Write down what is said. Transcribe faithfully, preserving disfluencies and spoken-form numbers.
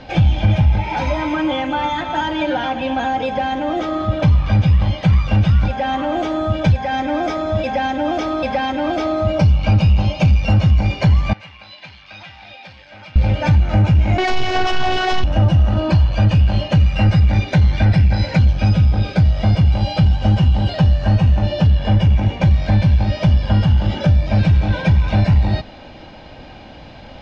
अरे मने माया तारी लागी मारी जानू जानू जानू जानू जानू